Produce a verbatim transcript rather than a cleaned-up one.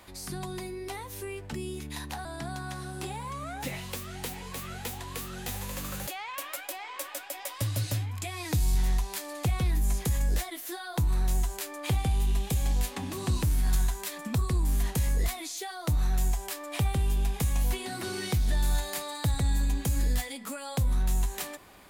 soul in every beat. Oh yeah, yeah. Dance, dance, let it flow. Hey, move, move, let it show. Hey, feel the rhythm, let it grow.